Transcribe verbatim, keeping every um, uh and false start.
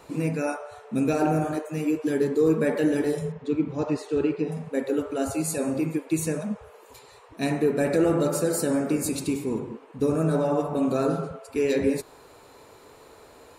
ने कहा बंगाल में उन्होंने इतने युद्ध लड़े, दो बैटल लड़े जो कि बहुत हिस्टोरिक है, battle of Plassey seventeen fifty seven and battle of Buxar seventeen sixty four, दोनों नवाब ऑफ बंगाल के अगेंस्ट